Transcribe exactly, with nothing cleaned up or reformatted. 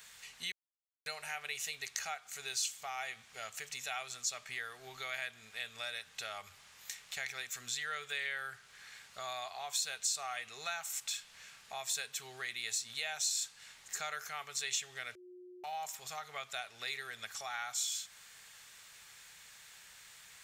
you don't have anything to cut for this five uh, fifty thousandths up here, we'll go ahead and, and let it um, calculate from zero there. Uh, offset side left, offset tool radius yes, cutter compensation we're going to off. We'll talk about that later in the class.